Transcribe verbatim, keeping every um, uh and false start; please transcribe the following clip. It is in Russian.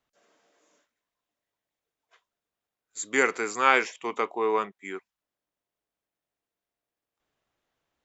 сбер ты знаешь что такое вампир